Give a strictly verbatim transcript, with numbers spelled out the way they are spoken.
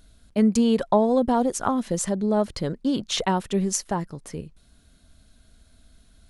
Indeed, all about its office had loved him, each after his faculty.